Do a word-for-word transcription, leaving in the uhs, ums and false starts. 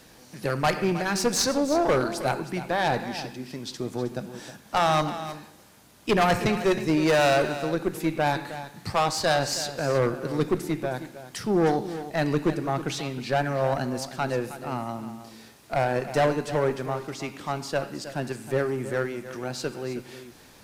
There might be massive civil wars. That would be bad. You should do things to avoid them. Um, you know, I think that the, uh, the liquid feedback process, or the liquid feedback tool, and liquid democracy in general, and this kind of um, uh, delegatory democracy concept, these kinds of very, very aggressively